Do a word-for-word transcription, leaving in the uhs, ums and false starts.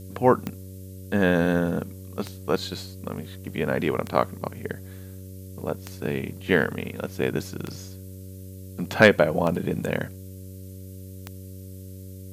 important. Uh, let's let's just let me give you an idea what I'm talking about here. Let's say Jeremy. Let's say this is some type I wanted in there.